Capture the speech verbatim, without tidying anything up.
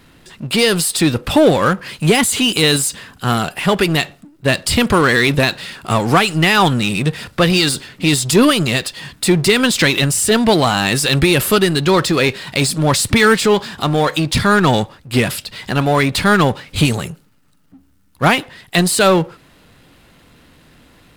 gives to the poor, yes, he is uh, helping that that temporary, that uh, right now need, but he is he is doing it to demonstrate and symbolize and be a foot in the door to a, a more spiritual, a more eternal gift, and a more eternal healing, right? And so